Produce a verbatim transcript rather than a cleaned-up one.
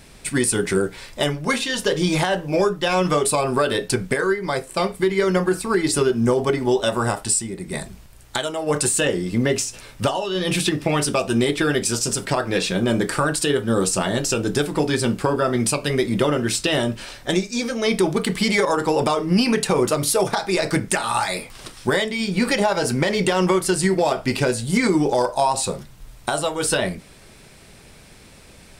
researcher and wishes that he had more downvotes on Reddit to bury my thunk video number three so that nobody will ever have to see it again. I don't know what to say. He makes valid and interesting points about the nature and existence of cognition and the current state of neuroscience and the difficulties in programming something that you don't understand, and he even linked a Wikipedia article about nematodes. I'm so happy I could die. Randy, you could have as many downvotes as you want because you are awesome. As I was saying,